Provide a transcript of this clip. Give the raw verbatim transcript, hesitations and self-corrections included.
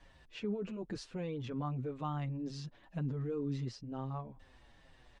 She would look strange among the vines and the roses now.